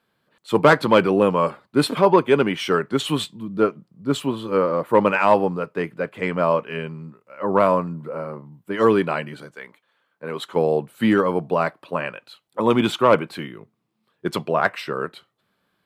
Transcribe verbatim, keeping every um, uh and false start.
So back to my dilemma. This Public Enemy shirt. This was the this was uh, from an album that they that came out in around uh, the early nineties, I think, and it was called "Fear of a Black Planet." And let me describe it to you. It's a black shirt.